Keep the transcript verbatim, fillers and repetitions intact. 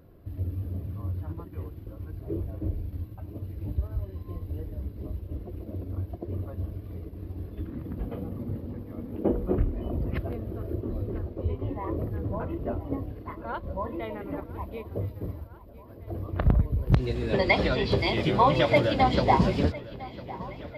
The next station is Morisaki no Shita.